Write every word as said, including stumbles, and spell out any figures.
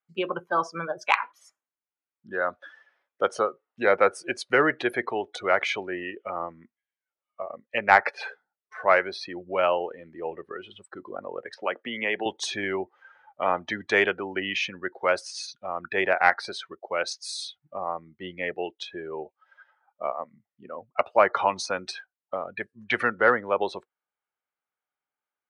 to be able to fill some of those gaps. Yeah, that's a yeah. That's it's very difficult to actually um, um, enact privacy well in the older versions of Google Analytics, like being able to um, do data deletion requests, um, data access requests, um, being able to um, you know apply consent, uh, di- different varying levels of